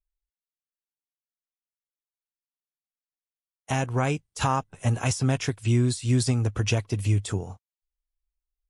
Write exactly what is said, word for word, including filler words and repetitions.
Add right, top, and isometric views using the Projected View tool.